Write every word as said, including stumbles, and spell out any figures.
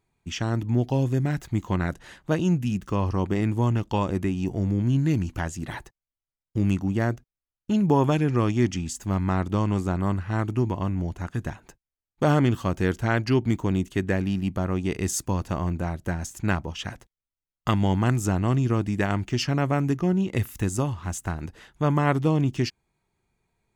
ایشند مقاومت می کند و این دیدگاه را به عنوان قاعده‌ای عمومی نمیپذیرد. او می گوید این باور رایجی است و مردان و زنان هر دو به آن معتقدند. به همین خاطر تعجب می کنید که دلیلی برای اثبات آن در دست نباشد. اما من زنانی را دیدم که شنوندگانی افتضاح هستند و مردانی که